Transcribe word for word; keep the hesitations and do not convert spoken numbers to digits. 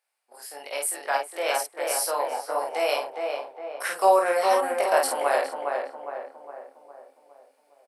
무슨 에스, 라떼, 에스프레소 그런데 그거를 하는 데가 정말 정말 정말